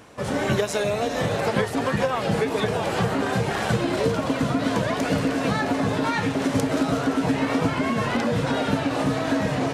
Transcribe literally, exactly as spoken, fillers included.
Ya se le